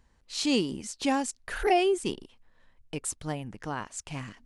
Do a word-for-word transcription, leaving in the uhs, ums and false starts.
"She's just crazy," explained the Glass Cat.